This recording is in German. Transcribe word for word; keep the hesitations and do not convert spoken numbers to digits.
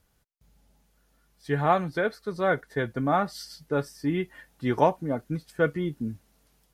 Sie haben selbst gesagt, Herr Dimas, dass Sie die Robbenjagd nicht verbieten.